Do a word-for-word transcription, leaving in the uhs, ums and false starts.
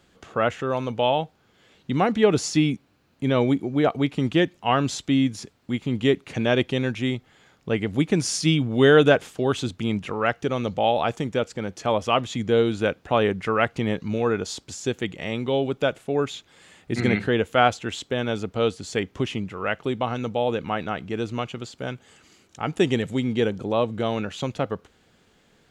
pressure on the ball, you might be able to see, you know, we, we, we can get arm speeds, we can get kinetic energy. Like if we can see where that force is being directed on the ball, I think that's going to tell us. Obviously, those that probably are directing it more at a specific angle with that force is mm-hmm. going to create a faster spin as opposed to, say, pushing directly behind the ball that might not get as much of a spin. I'm thinking if we can get a glove going or some type of